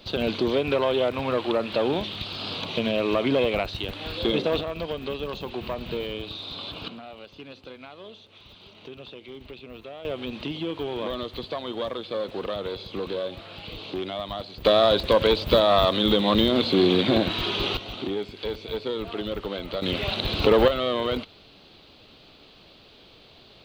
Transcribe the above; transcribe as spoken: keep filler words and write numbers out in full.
en el Torrent de l'Olla número cuarenta y uno, en el, la Vila de Gracia. Sí. Estamos hablando con dos de los ocupantes recién estrenados. Entonces no sé, ¿qué impresión nos da? ¿El ambientillo? ¿Cómo va? Bueno, esto está muy guarro y se ha de currar, es lo que hay. Y nada más, está, esto apesta a mil demonios y, y es, es, es el primer comentario. Pero bueno, de momento...